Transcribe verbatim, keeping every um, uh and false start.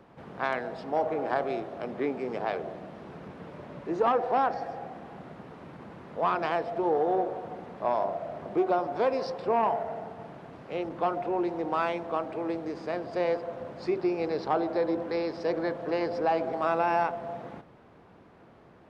and smoking habit and drinking habit. This is all first. One has to uh, become very strong in controlling the mind, controlling the senses, sitting in a solitary place, sacred place like Himalaya,